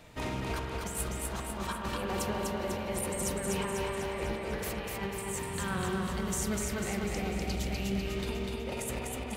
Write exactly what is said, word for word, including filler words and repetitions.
Um, and this is where every day I train.